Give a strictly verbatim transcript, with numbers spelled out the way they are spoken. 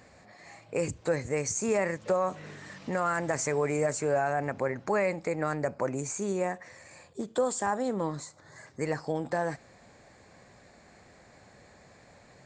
Esto es desierto, no anda seguridad ciudadana por el puente, no anda policía, y todos sabemos de las juntadas